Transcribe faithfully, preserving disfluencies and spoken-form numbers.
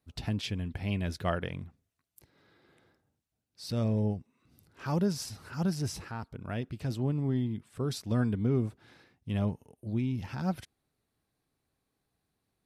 tension and pain as guarding. So how does how does this happen, right? Because when we first learn to move, you know, we have